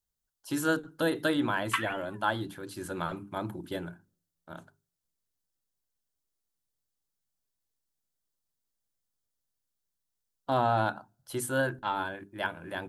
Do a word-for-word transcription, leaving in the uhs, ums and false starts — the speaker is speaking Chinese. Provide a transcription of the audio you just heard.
其实对对于马来西亚人打羽球其实蛮蛮普遍的。啊，呃，其实啊、两两